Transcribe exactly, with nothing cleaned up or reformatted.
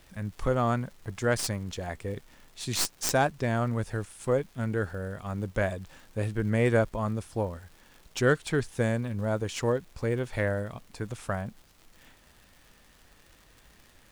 and put on a dressing jacket, she sat down with her foot under her on the bed that had been made up on the floor, jerked her thin and rather short plait of hair to the front,